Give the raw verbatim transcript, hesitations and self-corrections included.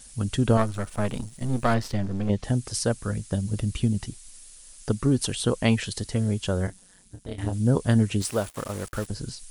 when two dogs are fighting, any bystander may attempt to separate them with impunity. The brutes are so anxious to tear each other that they have no energies left for other purposes.